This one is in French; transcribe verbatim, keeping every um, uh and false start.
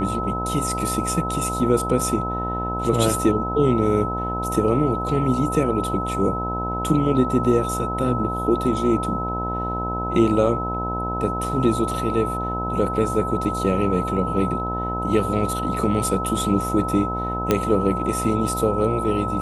me dis, mais qu'est-ce que c'est que ça? Qu'est-ce qui va se passer? Genre, Ouais. c'était vraiment une, c'était vraiment un camp militaire, le truc, tu vois. Tout le monde était derrière sa table, protégé et tout. Et là, t'as tous les autres élèves de la classe d'à côté qui arrivent avec leurs règles. Ils rentrent, ils commencent à tous nous fouetter avec leurs règles. Et c'est une histoire vraiment véridique.